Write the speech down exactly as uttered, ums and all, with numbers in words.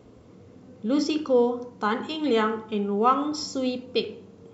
Lucy Koh Tan Eng Liang and Wang Sui Pick